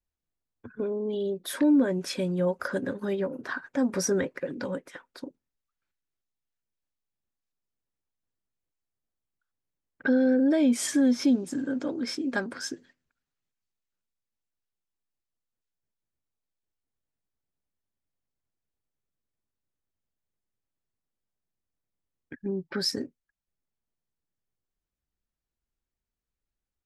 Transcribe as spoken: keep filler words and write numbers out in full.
嗯，你出门前有可能会用它，但不是每个人都会这样做。呃，类似性质的东西，但不是。嗯，不是。